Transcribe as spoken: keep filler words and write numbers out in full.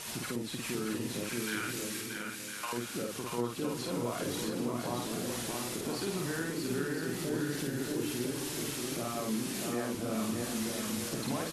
between securities and uh, proposed to incentivize it when possible. But this is a very, very, very important issue. Um, and, um, and um, it's my